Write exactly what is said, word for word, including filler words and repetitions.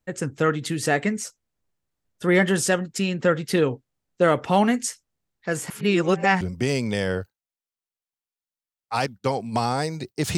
minutes and thirty-two seconds. three seventeen thirty-two. Their opponent has he looked at and being there. I don't mind if he